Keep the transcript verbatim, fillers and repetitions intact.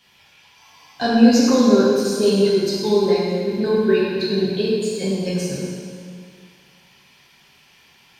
A musical note sustained its full length with no break between it and the next note.